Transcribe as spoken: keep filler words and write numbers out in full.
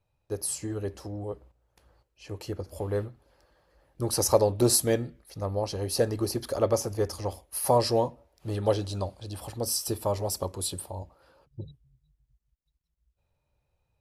d'être sûr et tout. J'ai dit ok, y a pas de problème. Donc ça sera dans deux semaines, finalement. J'ai réussi à négocier, parce qu'à la base, ça devait être genre fin juin. Mais moi, j'ai dit non. J'ai dit franchement, si c'est fin juin, c'est pas possible. Enfin,